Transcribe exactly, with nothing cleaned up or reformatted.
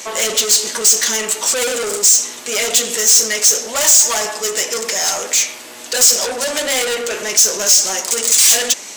edges because it kind of cradles the edge of this and makes it less likely that you'll gouge. Doesn't eliminate it, but makes it less likely.